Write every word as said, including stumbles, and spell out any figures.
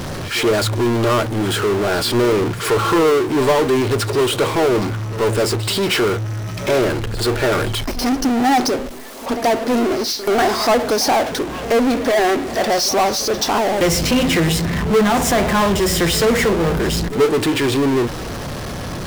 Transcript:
She asked me not use her last name. For her, Uvalde hits close to home, both as a teacher and as a parent. I can't imagine what that pain is. My heart goes out to every parent that has lost a child. As teachers, we're not psychologists or social workers. Local Teachers Union.